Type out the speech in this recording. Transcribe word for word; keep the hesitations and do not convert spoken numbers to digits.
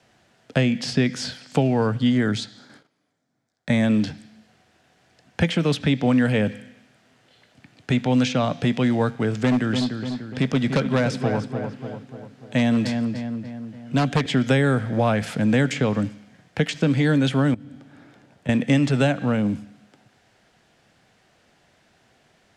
eight, six, four years. And picture those people in your head. People in the shop, people you work with, vendors, vendors people you cut grass for. And, and now picture their wife and their children. Picture them here in this room. And into that room,